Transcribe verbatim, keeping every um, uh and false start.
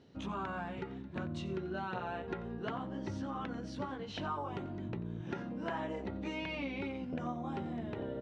Try not to lie. Love is honest when it's showing. Let it be knowing.